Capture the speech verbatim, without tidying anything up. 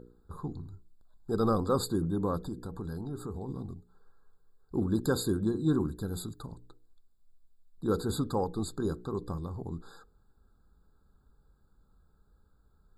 medan andra studier bara tittar på längre förhållanden. Olika studier ger olika resultat. Det gör att resultaten spretar åt alla håll.